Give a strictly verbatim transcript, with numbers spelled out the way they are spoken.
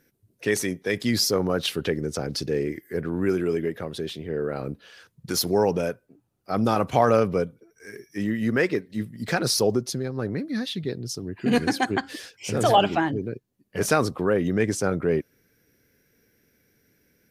Casey, thank you so much for taking the time today. We had a really, really great conversation here around this world that I'm not a part of, but you you make it, you you kind of sold it to me. I'm like, maybe I should get into some recruitment. It's, pretty, it's a lot really, of fun. Really nice. It sounds great. You make it sound great.